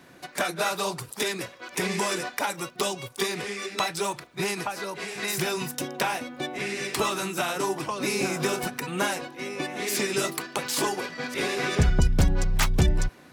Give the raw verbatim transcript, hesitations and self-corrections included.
Когда долго в теме, тем более, когда долго в теме. Под жопу немец, сделан в Китае, продан за рубль, не идет на канале. Селедка под шубой.